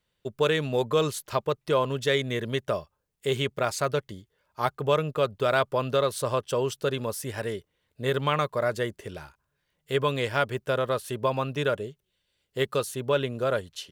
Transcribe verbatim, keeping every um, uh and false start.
ଉପରେ ମୋଗଲ ସ୍ଥାପତ୍ୟ ଅନୁଯାୟୀ ନିର୍ମିତ, ଏହି ପ୍ରାସାଦଟି ଆକବରଙ୍କ ଦ୍ୱାରା ପନ୍ଦରଶହ ଚଉସ୍ତରି ମସିହାରେ ନିର୍ମାଣ କରାଯାଇଥିଲା ଏବଂ ଏହା ଭିତରର ଶିବ ମନ୍ଦିରରେ ଏକ ଶିବଲିଙ୍ଗ ରହିଛି ।